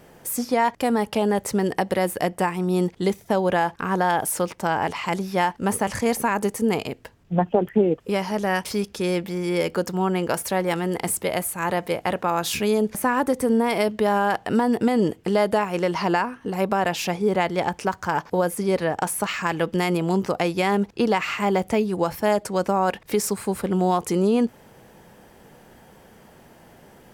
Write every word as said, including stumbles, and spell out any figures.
سيا كما كانت من أبرز الداعمين للثورة على السلطة الحالية. مساء الخير سعادة النائب. مساء الخير. يا هلا فيك بجود مورنينج أستراليا من اس بي اس عربي أربعة وعشرين. سعادة النائب، من من لا داعي للهلع، العبارة الشهيرة اللي أطلقها وزير الصحة اللبناني منذ أيام إلى حالتي وفاة وذعر في صفوف المواطنين.